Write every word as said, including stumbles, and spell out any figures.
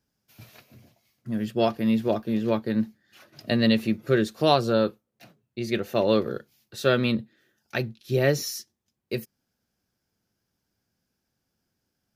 You know, he's walking, he's walking, he's walking. And then if you put his claws up, he's going to fall over. So, I mean, I guess if